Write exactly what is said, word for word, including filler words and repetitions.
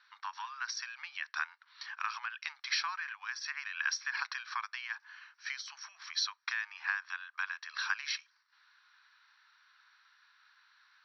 تظل سلمية رغم الانتشار الواسع للأسلحة الفردية في صفوف سكان هذا البلد الخليجي.